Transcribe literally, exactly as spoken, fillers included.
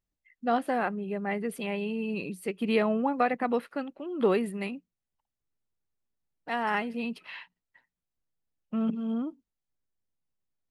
Nossa, amiga, mas assim, aí você queria um, agora acabou ficando com dois, né? Ai, gente. Uhum.